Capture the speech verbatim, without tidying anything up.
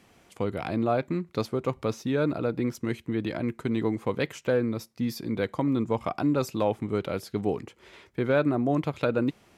Folge einleiten. Das wird doch passieren, allerdings möchten wir die Ankündigung vorwegstellen, dass dies in der kommenden Woche anders laufen wird als gewohnt. Wir werden am Montag leider nicht